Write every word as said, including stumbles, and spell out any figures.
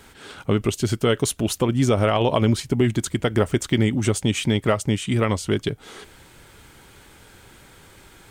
aby prostě si to jako spousta lidí zahrálo a nemusí to být vždycky tak graficky nejúžasnější, nejkrásnější hra na světě.